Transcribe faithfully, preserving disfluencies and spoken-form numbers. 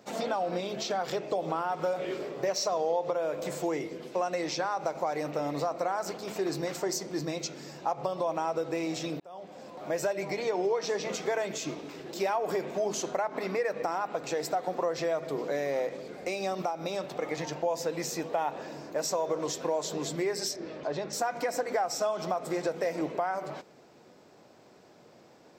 Finalmente, a retomada dessa obra que foi planejada há quarenta anos atrás e que, infelizmente, foi simplesmente abandonada desde então. Mas a alegria hoje é a gente garantir que há o recurso para a primeira etapa, que já está com o projeto é, em andamento para que a gente possa licitar essa obra nos próximos meses. A gente sabe que essa ligação de Mato Verde até Rio Pardo